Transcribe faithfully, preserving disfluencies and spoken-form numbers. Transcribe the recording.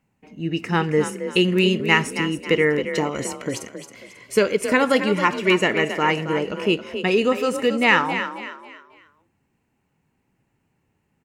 you become this angry, nasty, bitter, jealous person. So it's kind of like you have to raise that red flag and be like, okay, my ego feels good now.